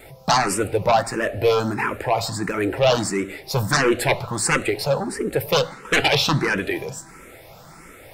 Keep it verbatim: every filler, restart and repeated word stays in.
buzz of the buy-to-let boom and how prices are going crazy. It's a very topical subject, so it all seemed to fit. I should be able to do this.